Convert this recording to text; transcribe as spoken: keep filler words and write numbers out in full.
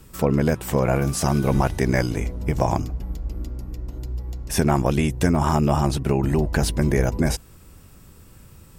Formel ett-föraren Sandro Martinelli är van. Sedan han var liten och han och hans bror Luca spenderat nästan